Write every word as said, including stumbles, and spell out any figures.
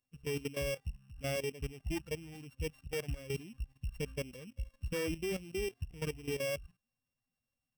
So இதில் நான் இதை கொஞ்சம் கூட்டுறேன், நூறு ஸ்டெப்ஸ் போகிற மாதிரி செட் பண்ணுறேன். ஸோ இது வந்து உங்களுக்கு